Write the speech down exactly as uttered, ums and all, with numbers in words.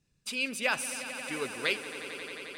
Teams, yes, do a great